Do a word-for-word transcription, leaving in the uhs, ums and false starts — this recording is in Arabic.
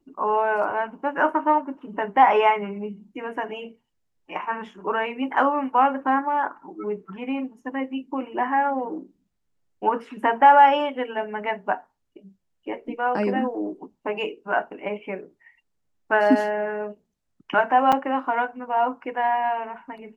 اه انا كنت اصلا فاهمة، كنت مصدقة يعني ان انتي مثلا ايه، احنا مش قريبين قوي من بعض فاهمة، وتجيلي المسافة دي كلها و... ومش مصدقة بقى ايه غير لما جت بقى، جت لي بقى وكده ايوه. و- واتفاجئت بقى في الآخر. ف وقتها بقى كده خرجنا بقى وكده، رحنا جبنا